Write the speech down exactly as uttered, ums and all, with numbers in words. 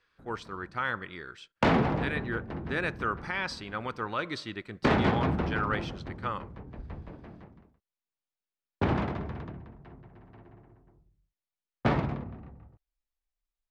of course, their retirement years. Then at, your, then at their passing, I want their legacy to continue on for generations to come.